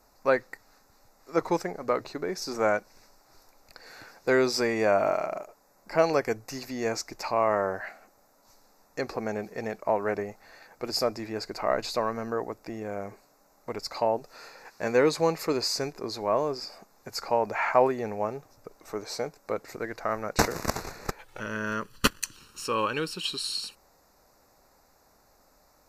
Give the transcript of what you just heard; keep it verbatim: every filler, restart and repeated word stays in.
like, the cool thing about Cubase is that there's a, uh, kind of like a D V S guitar implemented in it already, but it's not D V S guitar. I just don't remember what the, uh, what it's called. And there's one for the synth as well, as it's called Hallian one for the synth, but for the guitar I'm not sure. Uh, so anyways, let's just